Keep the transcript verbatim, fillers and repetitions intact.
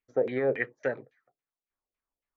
the year itself.